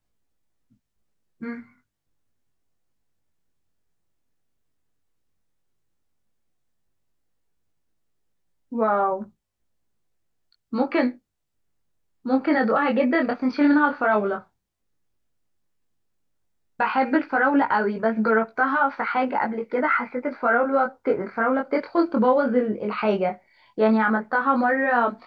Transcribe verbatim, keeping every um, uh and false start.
مم. واو. ممكن ممكن ادوقها جدا، بس نشيل منها الفراولة. بحب الفراولة قوي، بس جربتها في حاجة قبل كده، حسيت الفراولة بت... الفراولة بتدخل تبوظ ال- الحاجة. يعني عملتها مرة.